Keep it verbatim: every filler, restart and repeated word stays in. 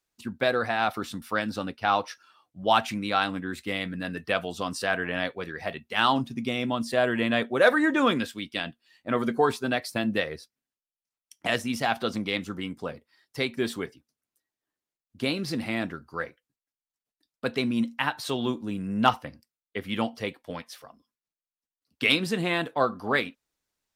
your better half or some friends on the couch watching the Islanders game and then the Devils on Saturday night, whether you're headed down to the game on Saturday night, whatever you're doing this weekend and over the course of the next ten days, as these half dozen games are being played, take this with you. Games in hand are great, but they mean absolutely nothing if you don't take points from them. Games in hand are great,